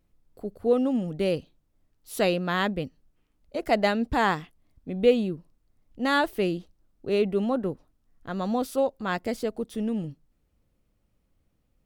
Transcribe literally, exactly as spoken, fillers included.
kokoɔ no mu dɛ sɔe maaben. Eka da mpa a mebeyiw. Na afei weedu mo do ama mo so maakɛhyɛ kutu no mu.